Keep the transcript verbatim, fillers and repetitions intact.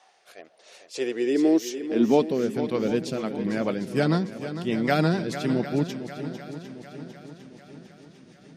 Si dividimos el voto de centro-derecha en la Comunidad Valenciana, quien gana es Ximo Puig.